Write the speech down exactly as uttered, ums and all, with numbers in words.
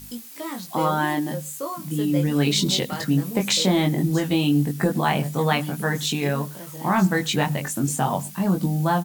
on the relationship between fiction and living the good life, the life of virtue, or on virtue ethics themselves. I would love